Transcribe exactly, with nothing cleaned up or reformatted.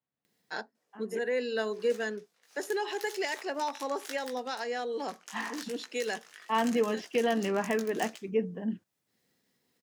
آه، عندِك موتزاريلا وجبن، بس لو هتاكلي أكلة بقى وخلاص يالّا بقى يالّا، مش مشكلة. عندي مشكلة إني باحب الأكل جدًا.